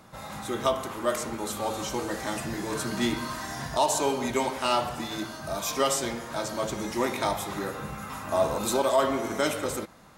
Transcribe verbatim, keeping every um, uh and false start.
So it helped to correct some of those faulty shoulder mechanics when we go too deep. Also, we don't have the uh, stressing as much of the joint capsule here. Uh, there's a lot of argument with the bench press that